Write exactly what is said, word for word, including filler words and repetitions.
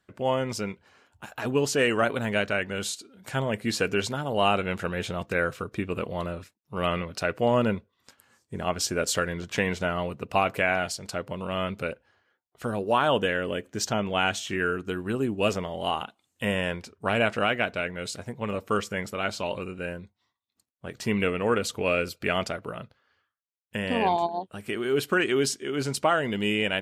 ones. And I will say, right when I got diagnosed, kind of like you said, there's not a lot of information out there for people that want to run with type one. And, you know, obviously that's starting to change now with the podcast and Type one Run. But for a while there, like this time last year, there really wasn't a lot. And right after I got diagnosed, I think one of the first things that I saw other than like Team Novo Nordisk was Beyond Type Run. And Aww. like it, it was pretty, it was, it was inspiring to me. And I,